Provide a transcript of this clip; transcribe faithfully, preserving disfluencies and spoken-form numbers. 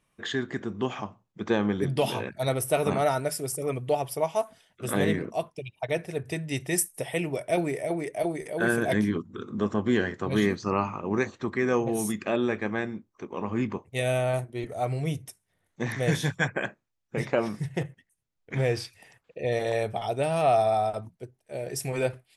شركة الضحى بتعمل الضحى ال... انا بستخدم، انا آه. عن نفسي بستخدم الضحى بصراحه. بالنسبه لي من ايوه. اكتر الحاجات اللي بتدي تيست حلو قوي قوي قوي قوي في آه الاكل. ايوه، ده ده طبيعي طبيعي ماشي. بصراحة، وريحته كده وهو بس بيتقلى كمان تبقى رهيبة. يا بيبقى مميت. ماشي. كمل. ماشي. آه بعدها بت... آه اسمه ايه ده؟